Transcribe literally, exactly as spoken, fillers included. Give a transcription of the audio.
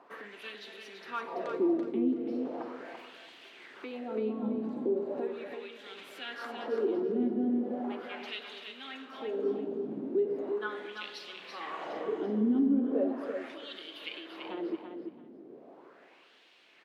Entitled eight, being being or wholly void for uncertainty, eleven, making a total of nineteen, with none taking part. A number of votes recorded for each candidate.